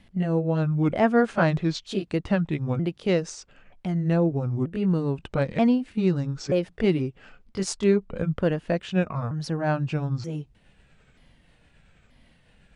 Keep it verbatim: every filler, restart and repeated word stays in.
No one would ever find his cheek attempting one to kiss, and no one would be moved by any feeling save pity to stoop and put affectionate arms around Jonesy.